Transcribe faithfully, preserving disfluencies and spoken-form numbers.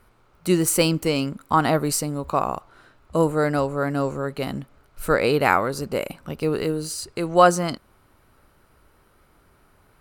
do the same thing on every single call over and over and over again for eight hours a day. Like it, it was, it wasn't,